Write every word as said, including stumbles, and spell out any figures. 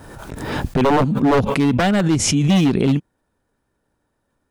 Pero los, los que van a decidir el